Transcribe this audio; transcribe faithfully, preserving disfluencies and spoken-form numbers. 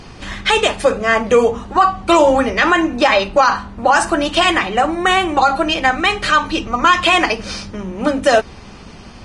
ให้เด็กฝึกงานดูว่ากลูเนี่ยนะมันใหญ่กว่าบอสคนนี้แค่ไหนแล้วแม่งบอสคนนี้นะแม่งทำผิดมามากแค่ไหนมึงเจอ